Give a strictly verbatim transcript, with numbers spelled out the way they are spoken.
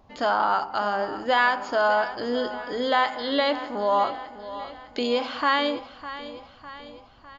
uh, uh, that uh, le- left behind